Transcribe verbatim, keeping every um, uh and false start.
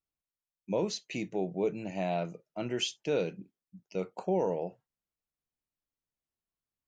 Most people wouldn't have understood the choral